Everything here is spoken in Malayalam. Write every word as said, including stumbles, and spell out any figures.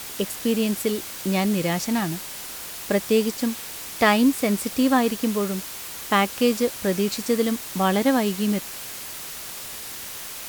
എക്സ്പീരിയൻസിൽ ഞാൻ നിരാശനാണ്, പ്രത്യേകിച്ചും ടൈം സെൻസിറ്റീവ് ആയിരിക്കുമ്പോഴും പാക്കേജ് പ്രതീക്ഷിച്ചതിലും വളരെ വൈകിയും